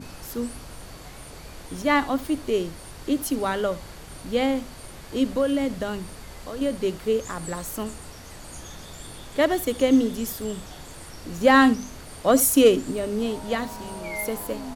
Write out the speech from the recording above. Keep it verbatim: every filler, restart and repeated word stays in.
Su ja ofite itiwalor ye ibole dan oye degré ablason kebeseke midi su ja osie yamie yafi sese